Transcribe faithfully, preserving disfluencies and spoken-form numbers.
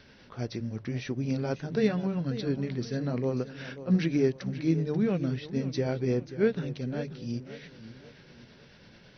과직 뭐 주시고 인라 탄다 양고는 저 닐리세나 로라 음지게 중기 뉴요나 시된 자베 표단게나기